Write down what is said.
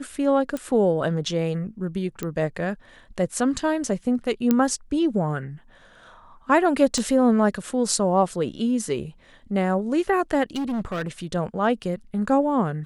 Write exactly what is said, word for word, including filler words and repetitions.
You feel like a fool, Emma Jane, rebuked Rebecca, that sometimes I think that you must be one. I don't get to feeling like a fool so awfully easy. Now, leave out that eating part if you don't like it, and go on.